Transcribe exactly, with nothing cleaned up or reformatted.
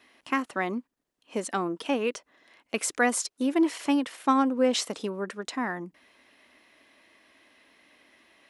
Catherine, his own Kate, expressed even a faint fond wish that he would return.